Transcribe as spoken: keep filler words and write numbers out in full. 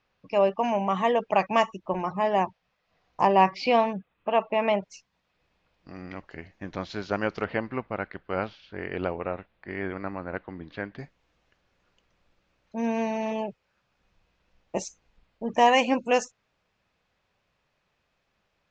que voy como más a lo pragmático, más a la, a la acción propiamente. Mm, ok, entonces dame otro ejemplo para que puedas eh, elaborar que de una manera convincente. Mm, es, dar ejemplos,